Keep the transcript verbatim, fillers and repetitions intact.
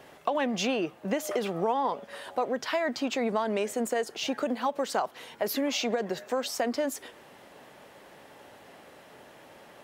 O M G, this is wrong. But retired teacher Yvonne Mason says she couldn't help herself. As soon as she read the first sentence,